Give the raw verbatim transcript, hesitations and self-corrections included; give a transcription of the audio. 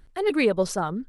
An agreeable sum,